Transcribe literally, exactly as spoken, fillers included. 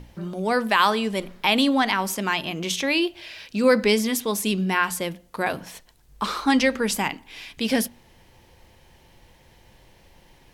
more value than anyone else in my industry, your business will see massive growth. A hundred percent. Because